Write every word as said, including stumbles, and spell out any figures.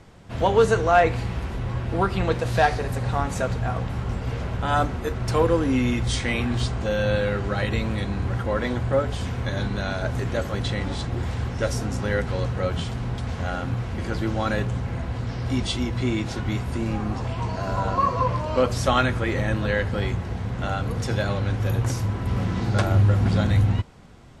What was it like working with the fact that it's a concept out? Um, it totally changed the writing and recording approach, and uh, it definitely changed Dustin's lyrical approach, um, because we wanted each E P to be themed um, both sonically and lyrically um, to the element that it's uh, representing.